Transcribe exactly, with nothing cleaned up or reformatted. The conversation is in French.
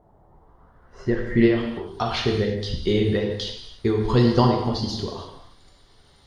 Circulaire aux archevêques et évêques et aux présidents des consistoires.